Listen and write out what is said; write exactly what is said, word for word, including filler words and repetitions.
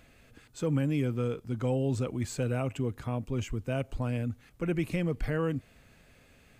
so many of the, the goals that we set out to accomplish with that plan, but it became apparent